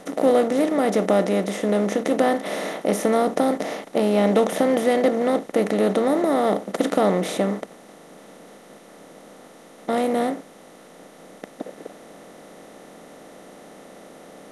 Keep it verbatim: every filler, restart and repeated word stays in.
olabilir mi acaba diye düşündüm. Çünkü ben e, sınavdan e, yani doksanın üzerinde bir not bekliyordum ama kırk almışım. Aynen.